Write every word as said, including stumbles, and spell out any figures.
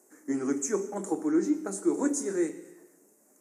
Une rupture anthropologique parce que retirer